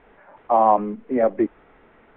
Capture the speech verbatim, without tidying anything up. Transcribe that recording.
Um, you know, be,